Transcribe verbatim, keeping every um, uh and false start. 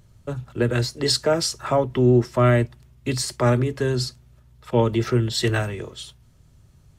Let us discuss how to find its parameters for different scenarios.